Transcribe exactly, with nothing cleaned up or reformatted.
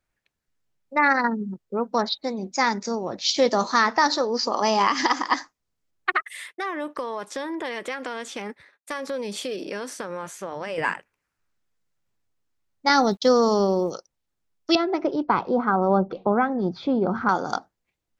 那如果是你赞助我去的话，倒是无所谓啊。那如果我真的有这样多的钱赞助你去，有什么所谓啦？那我就不要那个一百亿好了，我给我让你去游好了。